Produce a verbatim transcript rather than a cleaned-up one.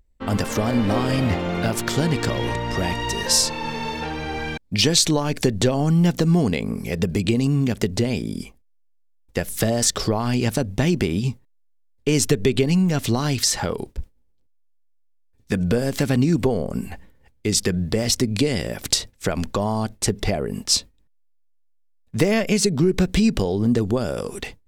on the front line of clinical practice. Just like the dawn of the morning at the beginning of the day, the first cry of a baby is the beginning of life's hope. The birth of a newborn is the best gift from God to parents. There is a group of people in the world